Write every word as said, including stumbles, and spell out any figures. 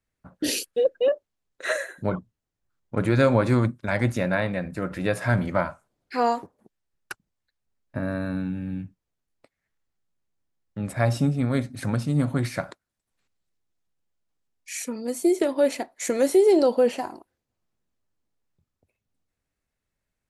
我我觉得我就来个简单一点的，就直接猜谜吧。好，嗯，你猜星星为什么星星会闪？什么星星会闪？什么星星都会闪了。